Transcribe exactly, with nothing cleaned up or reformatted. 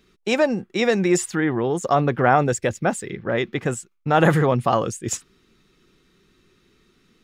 even even these three rules on the ground, this gets messy, right? Because not everyone follows these.